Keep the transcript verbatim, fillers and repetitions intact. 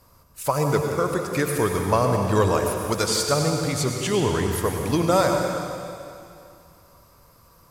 Find the perfect gift for the mom in your life with a stunning piece of jewelry from Blue Nile.